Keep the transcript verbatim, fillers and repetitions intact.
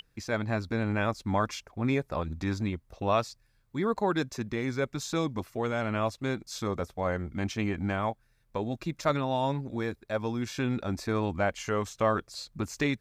seven has been announced March twentieth on Disney Plus. We recorded today's episode before that announcement, so that's why I'm mentioning it now. But we'll keep chugging along with Evolution until that show starts. But stay